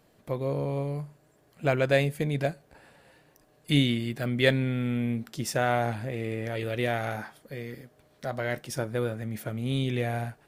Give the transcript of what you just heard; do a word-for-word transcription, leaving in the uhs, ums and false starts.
un poco la plata es infinita. Y también quizás eh, ayudaría eh, a pagar quizás deudas de mi familia,